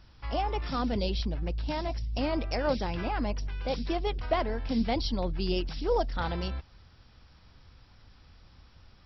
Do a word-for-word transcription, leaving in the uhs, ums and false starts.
and a combination of mechanics and aerodynamics that give it better conventional V eight fuel economy